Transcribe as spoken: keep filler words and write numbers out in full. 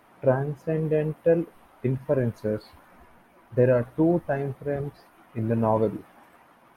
Transcendental inferences: There are two time frames in the novel.